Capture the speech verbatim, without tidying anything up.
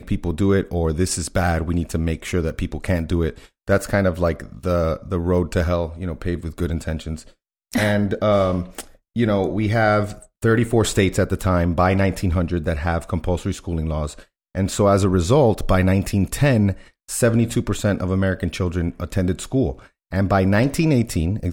people do it, or this is bad, we need to make sure that people can't do it. That's kind of like the the road to hell, you know, paved with good intentions. And, um, you know, we have thirty-four states at the time by nineteen hundred that have compulsory schooling laws. And so as a result, by nineteen ten, seventy-two percent of American children attended school. And by nineteen eighteen,